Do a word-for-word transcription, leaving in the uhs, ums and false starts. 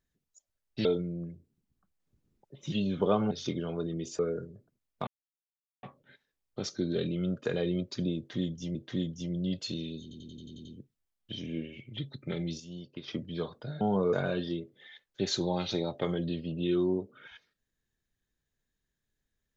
Hem, si vraiment je sais que j'envoie des messages, heu, presque à la limite à la limite tous les tous les dix mi tous les dix minutes, j'ai je j'écoute ma musique et je fais plusieurs tâches. Heu, là, j'ai très souvent, je regarde pas mal de vidéos.